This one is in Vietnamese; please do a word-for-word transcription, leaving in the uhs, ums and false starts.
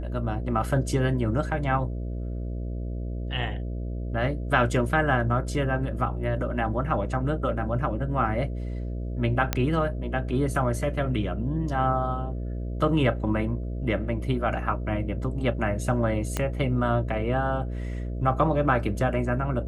nữa cơ mà, nhưng mà phân chia ra nhiều nước khác nhau. À đấy, vào trường phát là nó chia ra nguyện vọng nha, đội nào muốn học ở trong nước, đội nào muốn học ở nước ngoài ấy. Mình đăng ký thôi, mình đăng ký rồi xong rồi xét theo điểm uh, tốt nghiệp của mình, điểm mình thi vào đại học này, điểm tốt nghiệp này, xong rồi xét thêm uh, cái uh, nó có một cái bài kiểm tra đánh giá năng lực